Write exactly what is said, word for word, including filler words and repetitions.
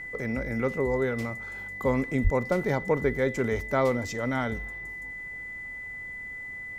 En, en el otro gobierno, con importantes aportes que ha hecho el Estado Nacional,